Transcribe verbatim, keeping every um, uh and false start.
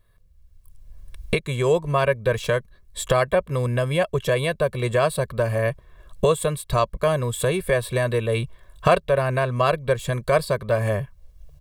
ਇੱਕ ਯੋਗ ਮਾਰਗਦਰਸ਼ਕ ਸਟਾਰਟਅੱਪ ਨੂੰ ਨਵੀਆਂ ਉਚਾਈਆਂ ਤੱਕ ਲਿਜਾ ਸਕਦਾ ਹੈ, ਉਹ ਸੰਸਥਾਪਕਾਂ ਨੂੰ ਸਹੀ ਫੈਸਲਿਆਂ ਦੇ ਲਈ ਹਰ ਤਰ੍ਹਾਂ ਨਾਲ ਮਾਰਗਦਰਸ਼ਨ ਕਰ ਸਕਦਾ ਹੈ।